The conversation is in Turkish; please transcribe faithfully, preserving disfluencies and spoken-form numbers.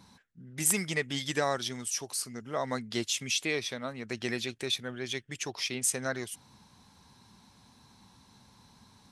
Bizim yine bilgi dağarcığımız çok sınırlı ama geçmişte yaşanan ya da gelecekte yaşanabilecek birçok şeyin senaryosu